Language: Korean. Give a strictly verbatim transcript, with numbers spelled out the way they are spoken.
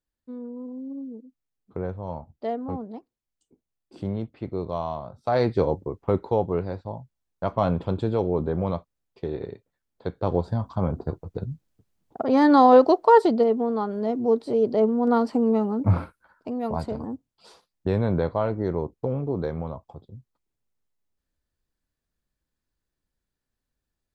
음, 그래서 그 네모네? 기니피그가 사이즈업을, 벌크업을 해서 약간 전체적으로 네모나게 됐다고 생각하면 되거든. 어, 얘는 얼굴까지 네모났네. 뭐지, 이 네모난 생명은? 맞아. 생명체는? 얘는 내가 알기로 똥도 네모나거든.